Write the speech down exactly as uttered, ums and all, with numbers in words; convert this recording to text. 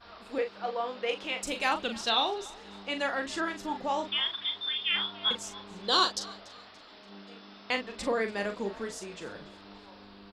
with a loan they can't take out themselves, and their insurance won't qualify. It's not a mandatory medical procedure.